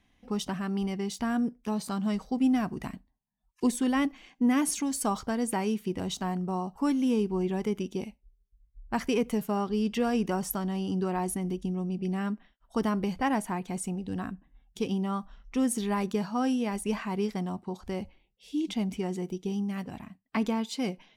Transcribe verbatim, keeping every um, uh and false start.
پشت هم می نوشتم داستانهای خوبی نبودن. اصولاً نثر و ساختار ضعیفی داشتن با کلی عیب و ایراد دیگه. وقتی اتفاقی جایی داستانهای این دور از زندگیم رو می بینم، خودم بهتر از هر کسی می دونم که اینا جز رگه هایی از یه حریق ناپخته هیچ امتیاز دیگه ای ندارن. اگرچه